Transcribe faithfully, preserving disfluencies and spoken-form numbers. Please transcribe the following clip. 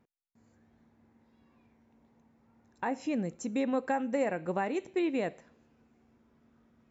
афина тебе мой кондера говорит привет